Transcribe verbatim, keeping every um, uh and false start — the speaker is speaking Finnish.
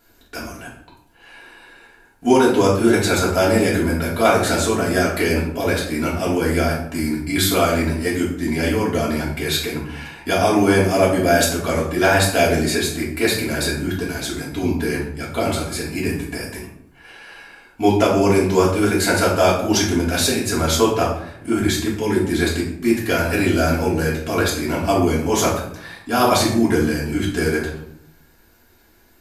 tämmöinen. Vuoden tuhatyhdeksänsataaneljäkymmentäkahdeksan sodan jälkeen Palestiinan alue jaettiin Israelin, Egyptin ja Jordanian kesken, ja alueen arabiväestö kadotti lähes täydellisesti keskinäisen yhtenäisyyden tunteen ja kansallisen identiteetin. Mutta vuoden tuhatyhdeksänsataakuusikymmentäseitsemän sota yhdisti poliittisesti pitkään erillään olleet Palestiinan alueen osat ja avasi uudelleen yhteydet